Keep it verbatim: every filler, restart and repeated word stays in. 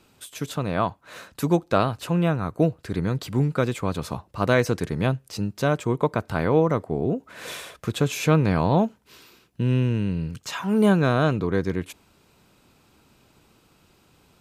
추천해요. 두 곡 다 청량하고 들으면 기분까지 좋아져서 바다에서 들으면 진짜 좋을 것 같아요 라고 붙여주셨네요. 음, 청량한 노래들을